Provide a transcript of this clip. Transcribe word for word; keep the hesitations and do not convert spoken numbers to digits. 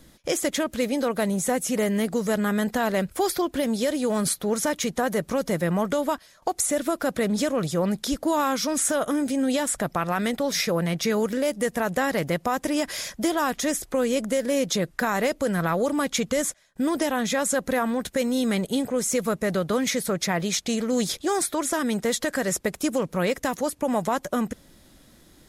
este cel privind organizațiile neguvernamentale. Fostul premier Ion Sturza, citat de ProTV Moldova, observă că premierul Ion Chicu a ajuns să învinuiască Parlamentul și O N G-urile de trădare de patrie de la acest proiect de lege, care, până la urmă, citez, nu deranjează prea mult pe nimeni, inclusiv pe Dodon și socialiștii lui. Ion Sturza amintește că respectivul proiect a fost promovat în